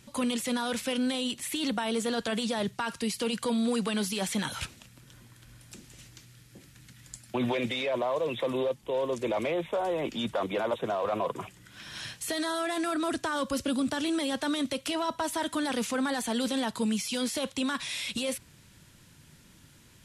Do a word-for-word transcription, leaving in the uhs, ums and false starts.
Con el senador Ferney Silva, él es de la otra orilla del pacto histórico. Muy buenos días, senador. Muy buen día, Laura. Un saludo a todos los de la mesa y también a la senadora Norma. Senadora Norma Hurtado, pues preguntarle inmediatamente qué va a pasar con la reforma a la salud en la Comisión Séptima, y es